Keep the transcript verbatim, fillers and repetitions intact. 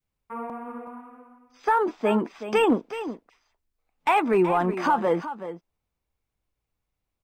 Something stinks. Everyone covers.